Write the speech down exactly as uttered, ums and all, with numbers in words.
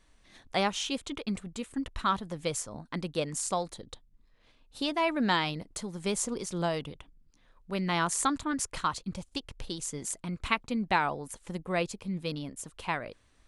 They are shifted into a different part of the vessel and again salted. Here they remain till the vessel is loaded, when they are sometimes cut into thick pieces and packed in barrels for the greater convenience of carriage.